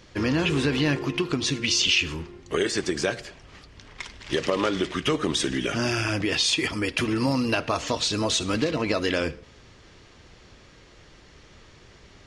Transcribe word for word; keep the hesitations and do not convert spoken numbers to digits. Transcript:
Le ménage, vous aviez un couteau comme celui-ci chez vous? Oui, c'est exact. Il y a pas mal de couteaux comme celui-là. Ah, bien sûr, mais tout le monde n'a pas forcément ce modèle, regardez-le.